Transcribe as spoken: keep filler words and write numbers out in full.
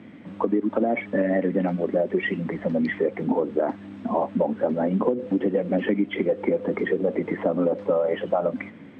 a bérutalás, erre ugye nem volt lehetőségünk, hiszen nem is fértünk hozzá a bankszámláinkhoz, úgyhogy ebben segítséget kértek, és ez vetíti számlálata és az állam